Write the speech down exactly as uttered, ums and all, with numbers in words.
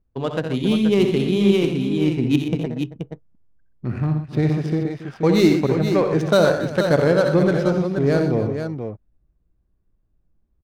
Tú matas seguía y seguía y seguía y seguía y seguía. Ujú, sí, sí, sí. Oye, y por ejemplo, esta, esta carrera, ¿dónde la estás estudiando?